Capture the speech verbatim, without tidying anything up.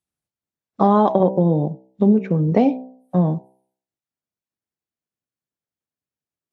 아 어어. 너무 좋은데? 어.